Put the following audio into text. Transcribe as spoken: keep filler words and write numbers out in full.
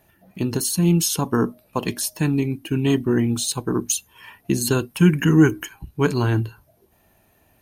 In the same suburb, but extending to neighbouring suburbs, is the Tudguruk wetland.